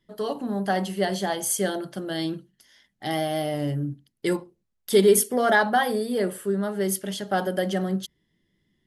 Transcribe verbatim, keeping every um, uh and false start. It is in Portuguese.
Eu tô com vontade de viajar esse ano também. É, eu queria explorar a Bahia. Eu fui uma vez para Chapada da Diamantina.